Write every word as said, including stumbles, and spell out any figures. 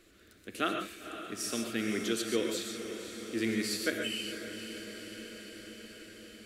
The clap is something we just got using this effect.